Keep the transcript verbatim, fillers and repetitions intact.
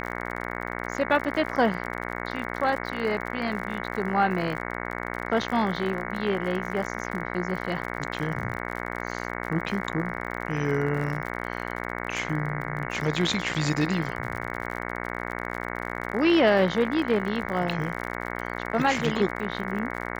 C'est pas peut-être... Tu, toi, tu es plus imbu que moi, mais... Franchement, j'ai oublié l'exercice qu'il me faisait faire. Ok. Ok, cool. Et euh, tu, tu m'as dit aussi que tu lisais des livres. Oui, euh, je lis des livres. Okay. J'ai pas Et mal de livres quoi... que je lis.